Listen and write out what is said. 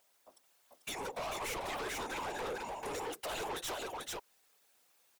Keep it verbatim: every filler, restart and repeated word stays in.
ഇന്ന് ബാർബർ ഷോപ്പിൽ വരുന്നതിന് മുമ്പ് നിങ്ങൾ തല കുളിച്ചോ തല കുളിച്ചോ